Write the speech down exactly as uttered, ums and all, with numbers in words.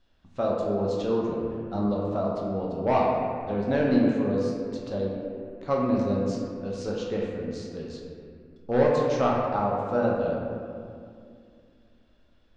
felt towards children and love felt towards a wife, there is no need for us to take cognizance of such differences, or to track out further